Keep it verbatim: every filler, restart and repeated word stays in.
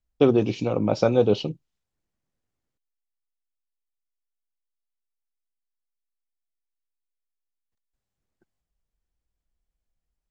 diye düşünüyorum ben. Sen ne diyorsun?